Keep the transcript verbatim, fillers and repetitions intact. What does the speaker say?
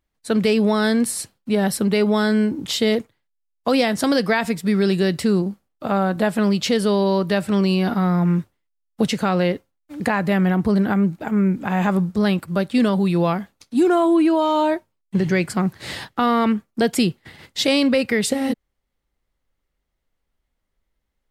Some day ones. Yeah, some day one shit. Oh, yeah, and some of the graphics be really good, too. Uh, definitely chisel, definitely, um, what you call it? God damn it, I'm pulling, I'm, I'm, I have a blank, but you know who you are. You know who you are. The Drake song. Um, let's see. Shane Baker said,